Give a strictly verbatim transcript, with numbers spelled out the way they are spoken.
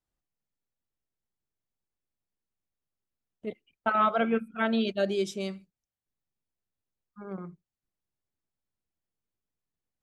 Perché sta proprio stranita, dici? Mm.